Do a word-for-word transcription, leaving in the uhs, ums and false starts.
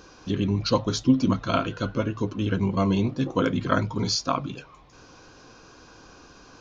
Gli rinunciò a quest'ultima carica per ricoprire nuovamente quella di Gran Conestabile.